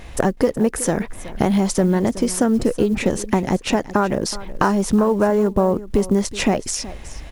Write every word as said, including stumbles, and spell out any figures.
a good mixer, and has the magnetism to interest and attract others are his most valuable business traits.